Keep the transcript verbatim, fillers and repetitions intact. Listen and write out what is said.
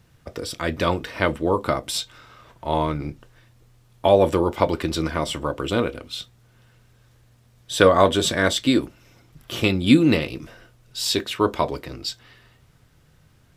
this. I don't have workups on all of the Republicans in the House of Representatives. So I'll just ask you, can you name six Republicans